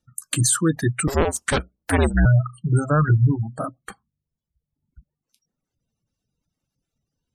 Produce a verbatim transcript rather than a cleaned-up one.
qui souhaitait toujours que Pélinaire devint le nouveau pape.